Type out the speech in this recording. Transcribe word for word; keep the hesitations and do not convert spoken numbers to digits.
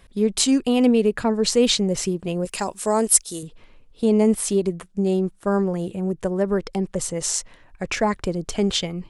Your too animated conversation this evening with Count Vronsky," he enunciated the name firmly and with deliberate emphasis, attracted attention.